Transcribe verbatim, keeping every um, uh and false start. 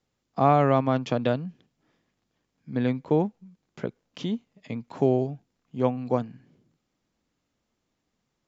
R Ramachandran Milenko Prvacki and Koh Yong Guan